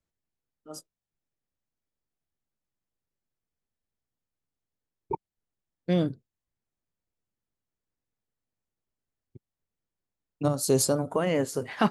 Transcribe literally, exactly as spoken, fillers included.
Nossa. Hum, nossa, esse eu não conheço.